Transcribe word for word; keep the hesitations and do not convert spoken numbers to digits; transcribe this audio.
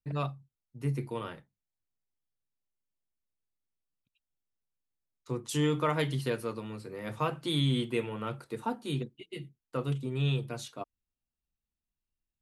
が出てこない。途中から入ってきたやつだと思うんですよね。ファティでもなくて、ファティが出てた時に、確か、